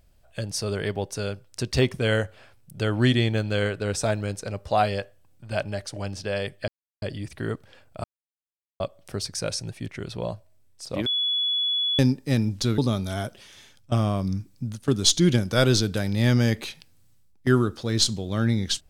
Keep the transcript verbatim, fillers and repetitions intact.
And so they're able to to take their their reading and their their assignments and apply it that next Wednesday at, at youth group uh, for success in the future as well. So, and and to build on that, um, for the student, that is a dynamic, irreplaceable learning experience.